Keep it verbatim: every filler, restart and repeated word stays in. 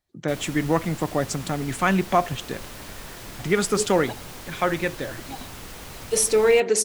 that you've been working for quite some time, and you finally published it. Give us the story. How did you get there? The story of the